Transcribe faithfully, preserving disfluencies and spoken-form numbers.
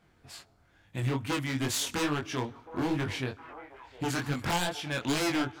And He'll give you this spiritual leadership. He's a compassionate leader